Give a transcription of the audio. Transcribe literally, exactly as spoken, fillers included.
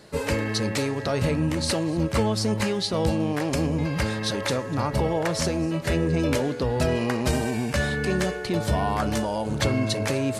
情調代輕鬆，歌聲飄送，隨着那歌聲輕輕舞動，經一天繁忙盡情地